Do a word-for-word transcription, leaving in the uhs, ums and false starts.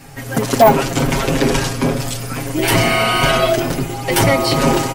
Attention.